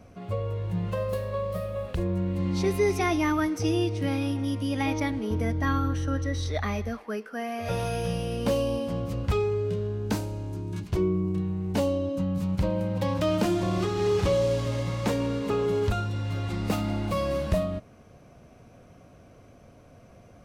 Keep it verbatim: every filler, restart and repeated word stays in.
十字架压弯脊椎，你递来沾蜜的刀，说这是爱的回馈。